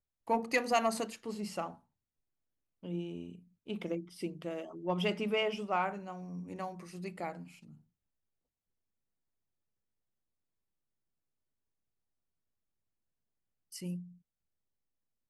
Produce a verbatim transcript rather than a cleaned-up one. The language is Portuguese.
com o que temos à nossa disposição. E, e creio que sim, que o objetivo é ajudar e não, e não prejudicar-nos. Não é? Sim,